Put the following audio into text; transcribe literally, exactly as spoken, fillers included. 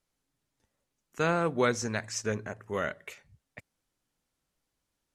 There was an accident at work.